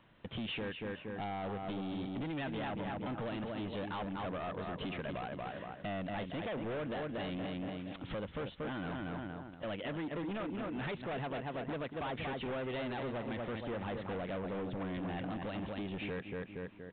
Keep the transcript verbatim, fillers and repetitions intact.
a T-shirt uh, with the, it didn't even have the album, Uncle Anesthesia album cover art was a T-shirt I bought. And I think I wore that thing for the first, I don't know, like every, you know, you know, in high school I'd have like, have like, have like five shirts you wore every day, and that was like my first year of high school, like I was always wearing that Uncle Anesthesia shirt.